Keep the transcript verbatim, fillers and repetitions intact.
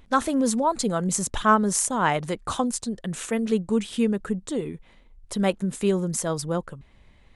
Nothing was wanting on Missus Palmer's side that constant and friendly good humour could do to make them feel themselves welcome.